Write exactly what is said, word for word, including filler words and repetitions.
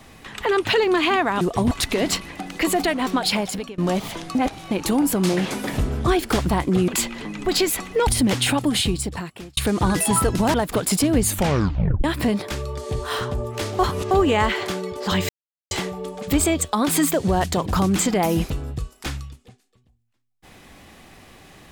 And I'm pulling my hair out. Oh, good. Because I don't have much hair to begin with. It dawns on me. I've got that new, which is not ultimate troubleshooter package from Answers That Work. All I've got to do is happen. Oh, oh yeah. Life. Visit answers that work dot com today.